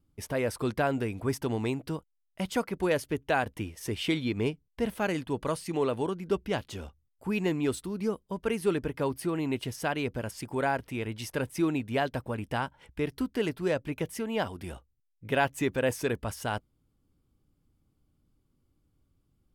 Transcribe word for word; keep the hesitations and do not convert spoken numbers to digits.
che stai ascoltando in questo momento è ciò che puoi aspettarti se scegli me per fare il tuo prossimo lavoro di doppiaggio. Qui nel mio studio ho preso le precauzioni necessarie per assicurarti registrazioni di alta qualità per tutte le tue applicazioni audio. Grazie per essere passato.